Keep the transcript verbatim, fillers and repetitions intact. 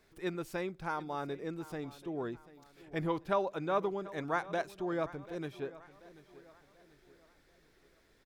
in the same timeline and in the same story. And he'll tell another one and wrap that story up and finish it.